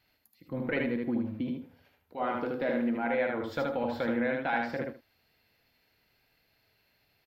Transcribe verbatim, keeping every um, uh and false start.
Si comprende quindi quanto il termine marea rossa possa in realtà essere